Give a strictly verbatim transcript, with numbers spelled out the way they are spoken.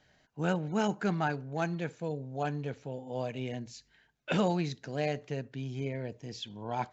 Well, welcome, my wonderful, wonderful audience. Always glad to be here at this rock